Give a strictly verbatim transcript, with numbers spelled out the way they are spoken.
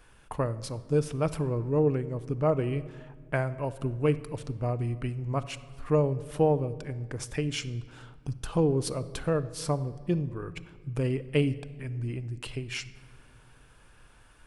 of this lateral rolling of the body and of the weight of the body being much thrown forward in gestation, the toes are turned somewhat inward. They aid in the indication.